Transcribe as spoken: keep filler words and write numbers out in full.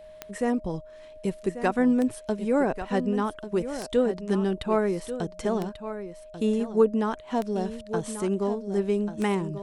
Example, if the Example, governments of Europe governments had not of withstood had the notorious withstood Attila, the notorious Attila, he would not have left a single living man.